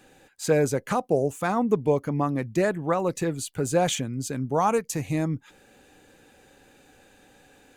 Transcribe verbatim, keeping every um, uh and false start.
says a couple found the book among a dead relative's possessions and brought it to him